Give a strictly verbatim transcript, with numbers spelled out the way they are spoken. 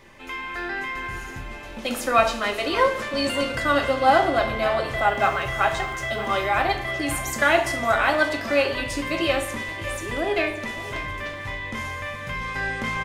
Thanks for watching my video. Please leave a comment below to let me know what you thought about my project. And while you're at it, please subscribe to more I Love to Create YouTube videos. See you later.